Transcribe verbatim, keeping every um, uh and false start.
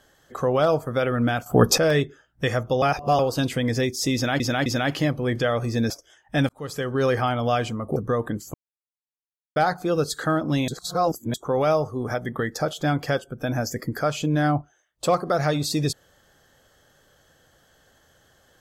Crowell for veteran Matt Forte. They have Bilal Powell's entering his eighth season. I, and I, and I can't believe, Daryl, he's in his. And, of course, they're really high on Elijah McCoy, the broken foot. Backfield that's currently in Crowell, who had the great touchdown catch, but then has the concussion now. Talk about how you see this.